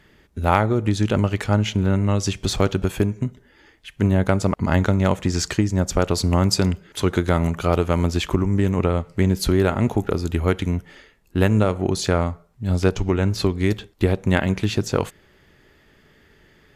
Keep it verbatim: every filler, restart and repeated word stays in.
Lage die südamerikanischen Länder sich bis heute befinden. Ich bin ja ganz am Eingang ja auf dieses Krisenjahr zwanzig neunzehn zurückgegangen und gerade wenn man sich Kolumbien oder Venezuela anguckt, also die heutigen Länder, wo es ja, ja sehr turbulent so geht, die hätten ja eigentlich jetzt ja auch